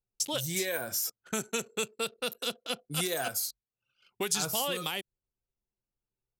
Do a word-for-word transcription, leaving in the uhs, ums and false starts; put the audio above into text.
slipped. Yes. Yes. Which is I probably slipped. my